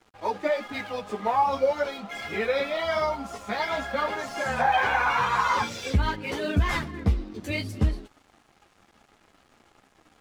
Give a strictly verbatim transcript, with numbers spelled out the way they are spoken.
Okay, people, tomorrow morning, ten A M Santa's coming to town. Rocking around Christmas.